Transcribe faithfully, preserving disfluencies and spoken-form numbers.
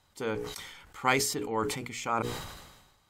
to price it or take a shot at it.